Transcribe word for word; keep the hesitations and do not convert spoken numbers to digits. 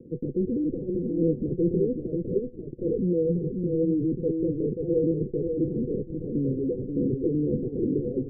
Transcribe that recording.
There's nothing to be done, there's nothing to be accepted, but it may have to be repurposed or not just because of the reaction within your body.